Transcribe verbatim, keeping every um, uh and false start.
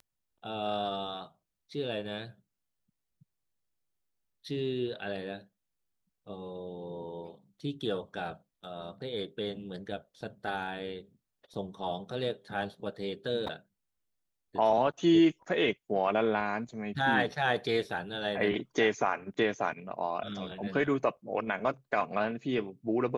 เอ่อชื่ออะไรนะชื่ออะไรนะโอ้ที่เกี่ยวกับเอ่อพระเอกเป็นเหมือนกับสไตล์ส่งของเขาเรียก transportator อะคืออ๋อที่พระเอกหัวล้านๆใช่ไหมใช่พี่ใช่เจสันอะไรไอนั่นเจสันเจสันอ๋อเออผมนั่นน่ะเคยดูแต่โอ้หนังก็เก่าแล้วนะพี่บู๊ระเบิ